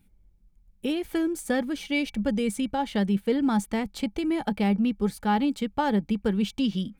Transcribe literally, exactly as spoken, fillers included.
एह् फिल्म सर्वस्रेश्ठ बदेसी भाशा दी फिल्म आस्तै छित्तिमें अकैडमी पुरस्कारें च भारत दी प्रविश्टी ही।